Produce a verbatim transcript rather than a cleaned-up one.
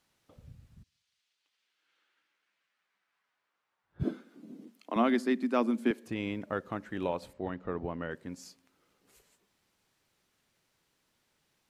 On August eighth, two thousand fifteen, our country lost four incredible Americans.